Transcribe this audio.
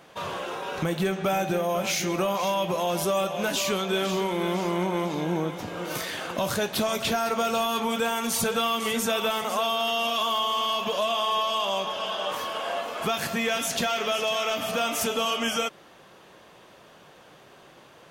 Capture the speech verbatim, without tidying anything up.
مگه بعد عاشورا آب آزاد نشده بود؟ آخه تا کربلا بودن صدا می زدن آب آب، وقتی از کربلا رفتن صدا می زدن